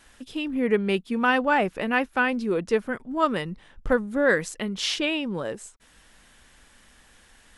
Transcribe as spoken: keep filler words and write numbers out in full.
I came here to make you my wife, and I find you a different woman, perverse and shameless.